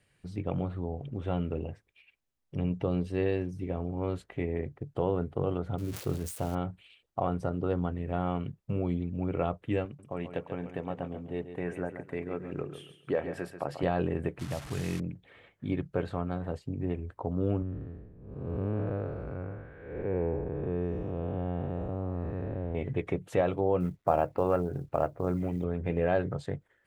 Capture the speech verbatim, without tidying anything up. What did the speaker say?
digamos, u- usándolas. Entonces, digamos que, que todo, en todos los ámbitos está avanzando de manera muy, muy rápida. Ahorita con el tema también de Tesla, que te digo, de los viajes espaciales, de que ya pueden ir personas así del común, eh, de que sea algo para todo el, para todo el mundo en general, no sé.